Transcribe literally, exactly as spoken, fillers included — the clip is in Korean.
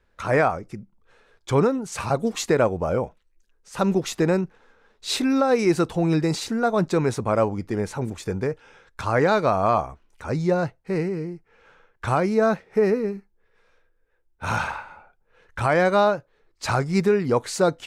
가야 이렇게 저는 사국시대라고 봐요. 삼국시대는 신라에 의해서 통일된 신라 관점에서 바라보기 때문에 삼국시대인데 가야가 가야해 가야해 아, 가야가 자기들 역사